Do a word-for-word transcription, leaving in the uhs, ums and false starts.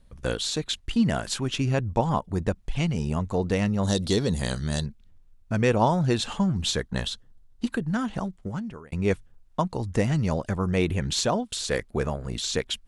of the six peanuts which he had bought with the penny Uncle Daniel had given him, and amid all his homesickness, he could not help wondering if Uncle Daniel ever made himself sick with only six